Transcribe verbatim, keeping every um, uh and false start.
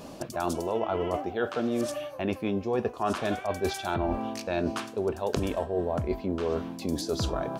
down below. I would love to hear from you. And if you enjoy the content of this channel, then it would help me a whole lot if you were to subscribe.